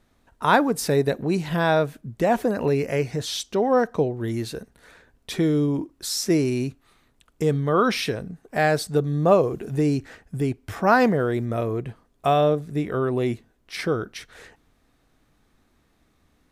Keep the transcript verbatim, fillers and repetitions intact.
I would say that we have definitely a historical reason to see immersion as the mode, the, the primary mode of the early church.